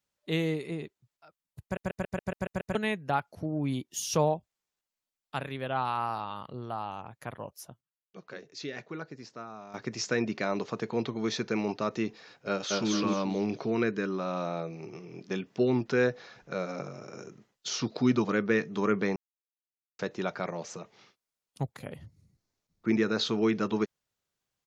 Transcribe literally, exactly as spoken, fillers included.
e, e da cui so arriverà la carrozza. Ok, sì, è quella che ti sta, che ti sta indicando. Fate conto che voi siete montati eh, sul sul moncone del, del ponte eh, su cui dovrebbe, dovrebbe in effetti la carrozza. Ok. Quindi adesso voi da dove